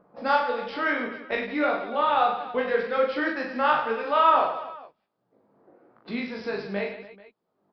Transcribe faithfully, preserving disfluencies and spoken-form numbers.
It's not really true. And if you have love where there's no truth, it's not really love. Jesus says, make